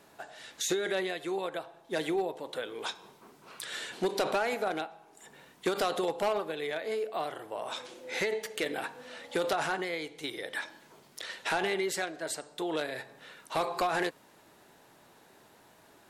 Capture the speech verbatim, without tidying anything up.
syödä ja juoda ja juopotella. Mutta päivänä, jota tuo palvelija ei arvaa, hetkenä, jota hän ei tiedä, hänen isäntänsä tulee, hakkaa hänet